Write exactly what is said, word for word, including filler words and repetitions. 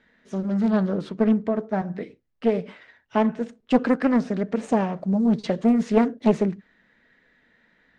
Estás mencionando algo súper importante que antes yo creo que no se le prestaba como mucha atención, es el